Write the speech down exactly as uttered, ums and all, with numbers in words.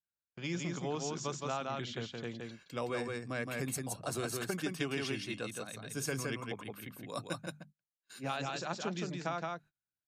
riesengroß, riesengroß übers Ladengeschäft hängt. Ich glaube, glaube man erkennt es auch. Also es könnte, könnte theoretisch jeder sein. Es ist ja nur eine Comicfigur. Ja, es, ja, es hat schon diesen Charakter.